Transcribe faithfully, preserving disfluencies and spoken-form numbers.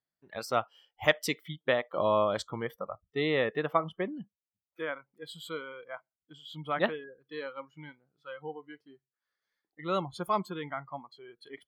altså haptic feedback og at komme efter dig. Det, det er da faktisk spændende. Det er det. Jeg synes, øh, ja, jeg synes som sagt, ja. det, det er revolutionerende. Så jeg håber virkelig, jeg glæder mig. Se frem til, det engang kommer til, til